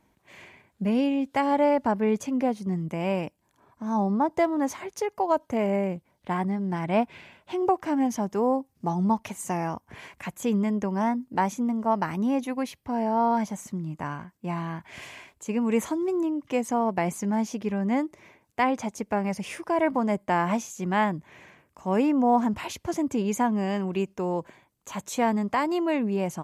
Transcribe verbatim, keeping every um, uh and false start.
매일 딸의 밥을 챙겨주는데 아, 엄마 때문에 살찔 것 같아 라는 말에 행복하면서도 먹먹했어요. 같이 있는 동안 맛있는 거 많이 해주고 싶어요 하셨습니다. 야, 지금 우리 선미님께서 말씀하시기로는 딸 자취방에서 휴가를 보냈다 하시지만 거의 뭐 한 팔십 퍼센트 이상은 우리 또 자취하는 따님을 위해서